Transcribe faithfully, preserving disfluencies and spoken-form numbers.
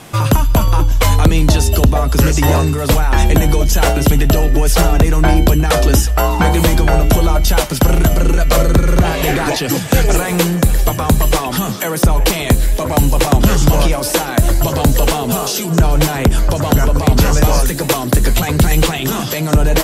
I mean, just go bonkers, make the young girls wild, and then go topless, make the dope boys smile. They don't need binoculars, make the nigga wanna pull out choppers. They got you. Ring, ba bum ba bum, aerosol can, ba bum ba bum. Monkey outside, ba bum ba bum. Shooting all night, ba bum ba bum. Stick a bomb, stick a clang clang clang. Bang on all that.